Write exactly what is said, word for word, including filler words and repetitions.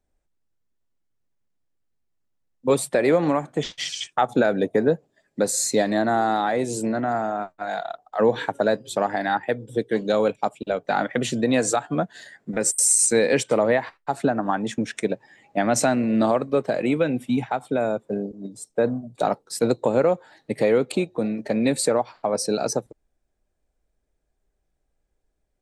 بص، تقريبا ما روحتش حفلة قبل كده. بس يعني انا عايز ان انا اروح حفلات بصراحة. يعني احب فكرة جو الحفلة وبتاع، ما بحبش الدنيا الزحمة. بس قشطة، لو هي حفلة انا ما عنديش مشكلة. يعني مثلا النهاردة تقريبا في حفلة في الاستاد بتاع استاد القاهرة لكايروكي. كن كان نفسي اروحها بس للاسف